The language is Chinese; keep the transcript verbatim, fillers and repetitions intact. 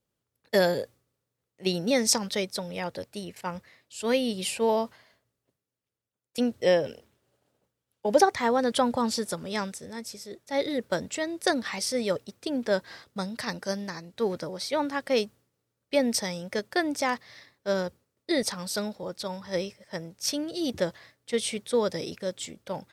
呃理念上最重要的地方。所以说，今呃，我不知道台湾的状况是怎么样子。那其实，在日本捐赠还是有一定的门槛跟难度的。我希望它可以变成一个更加呃日常生活中可以很轻易的就去做的一个举动。